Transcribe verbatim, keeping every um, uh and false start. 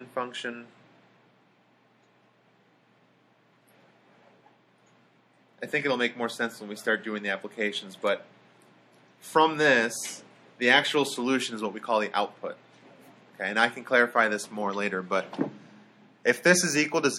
function. I think it'll make more sense when we start doing the applications, but from this, the actual solution is what we call the output. Okay, and I can clarify this more later, but if this is equal to